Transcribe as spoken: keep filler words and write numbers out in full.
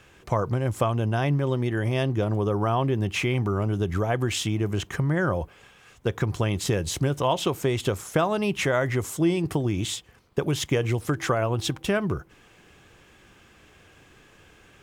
apartment and found a nine millimeter handgun with a round in the chamber under the driver's seat of his Camaro, the complaint said. Smith also faced a felony charge of fleeing police that was scheduled for trial in September.